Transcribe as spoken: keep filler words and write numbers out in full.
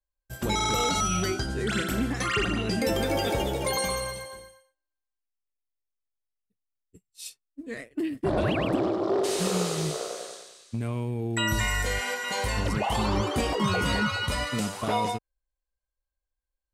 Right. No. Bowser.